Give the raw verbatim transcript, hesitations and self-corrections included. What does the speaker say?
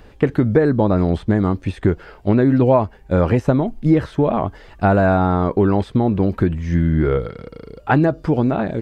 quelques belles bandes annonces même, hein, puisque on a eu le droit euh, récemment, hier soir, à la, au lancement donc du euh, Annapurna,